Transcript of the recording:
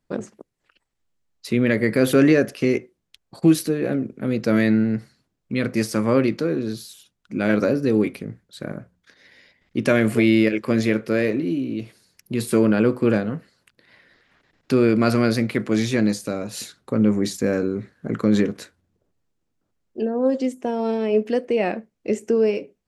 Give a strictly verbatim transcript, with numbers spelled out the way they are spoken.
Pues, Sí, mira qué casualidad que justo a, a mí también mi artista favorito es, la verdad, es The Weeknd. O sea, y también fui al concierto de él y, y estuvo una locura, ¿no? ¿Tú más o menos en qué posición estabas cuando fuiste al, al concierto? no, yo estaba en platea. Estuve